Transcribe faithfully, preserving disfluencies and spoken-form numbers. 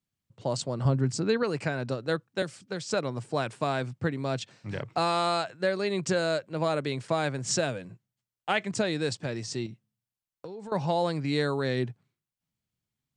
plus one hundred. So they really kind of don't. They're they're they're set on the flat five pretty much. Yeah. Uh, they're leaning to Nevada being five and seven. I can tell you this, Petty C, overhauling the air raid